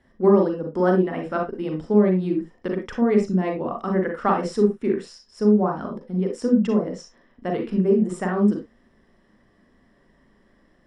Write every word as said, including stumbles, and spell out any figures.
Whirling the bloody knife up at the imploring youth, the victorious Magua uttered a cry so fierce, so wild, and yet so joyous, that it conveyed the sounds of